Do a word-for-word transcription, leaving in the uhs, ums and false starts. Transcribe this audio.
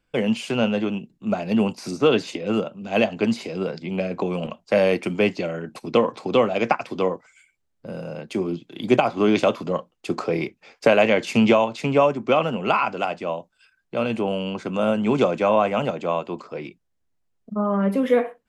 个人吃呢，那就买那种紫色的茄子，买两根茄子应该够用了。再准备点儿土豆，土豆来个大土豆，呃，就一个大土豆一个小土豆就可以。再来点青椒，青椒就不要那种辣的辣椒，要那种什么牛角椒啊、羊角椒都可以。呃，就是